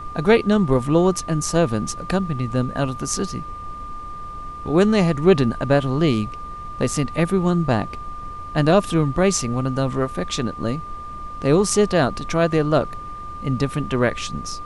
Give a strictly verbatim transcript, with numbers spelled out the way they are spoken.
A great number of lords and servants accompanied them out of the city. But when they had ridden about a league, they sent every one back, and after embracing one another affectionately, they all set out to try their luck in different directions.